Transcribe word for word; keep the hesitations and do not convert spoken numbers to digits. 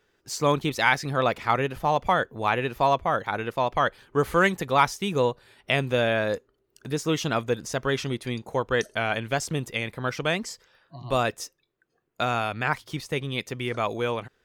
Sloane keeps asking her, like, how did it fall apart? Why did it fall apart? How did it fall apart? Referring to Glass-Steagall and the dissolution of the separation between corporate uh, investment and commercial banks. Uh-huh. But uh, Mac keeps taking it to be about Will and her.